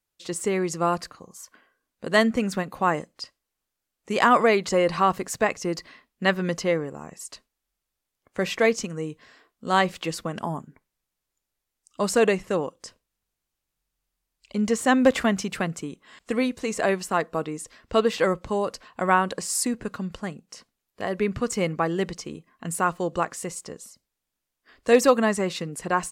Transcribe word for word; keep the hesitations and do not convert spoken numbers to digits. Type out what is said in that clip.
a series of articles, but then things went quiet. The outrage they had half expected never materialised. Frustratingly, life just went on. Or so they thought. In December twenty twenty, three police oversight bodies published a report around a super complaint that had been put in by Liberty and Southall Black Sisters. Those organisations had asked